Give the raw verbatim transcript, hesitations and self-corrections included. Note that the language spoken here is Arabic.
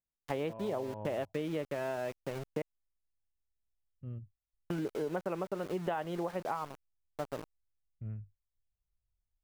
حياتي او آه. كفيا ك كانسان. امم مثلا مثلا ادي عينيه لواحد اعمى مثلا، امم